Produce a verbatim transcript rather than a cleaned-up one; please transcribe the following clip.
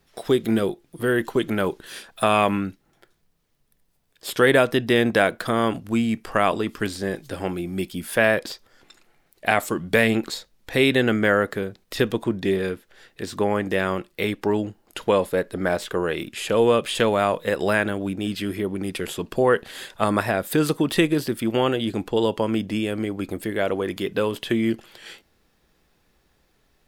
quick note, very quick note. Um, straight out the den dot com, we proudly present the homie Mickey Fats, Alfred Banks, Paid in America, Typical Div is going down April twelfth at the Masquerade. Show up, show out. Atlanta, we need you here. We need your support. Um, I have physical tickets. If you want it, you can pull up on me, D M me. We can figure out a way to get those to you.